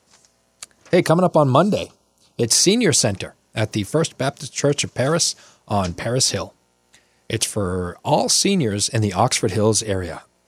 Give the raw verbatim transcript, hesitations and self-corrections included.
Hey, coming up on Monday, it's Senior Center at the First Baptist Church of Paris on Paris Hill. It's for all seniors in the Oxford Hills area.